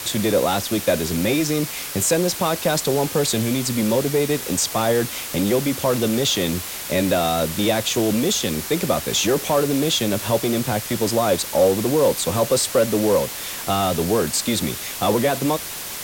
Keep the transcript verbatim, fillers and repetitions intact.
who did it last week. That is amazing. And send this podcast to one person who needs to be motivated, inspired, and you'll be part of the mission and uh, the actual mission. Think about this. You're part of the mission of helping impact people's lives all over the world. So help us spread the world, uh, the word, excuse me. Uh, we're at the month.